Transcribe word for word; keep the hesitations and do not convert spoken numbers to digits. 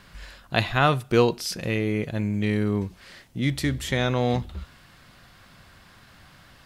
I have built a, a new YouTube channel.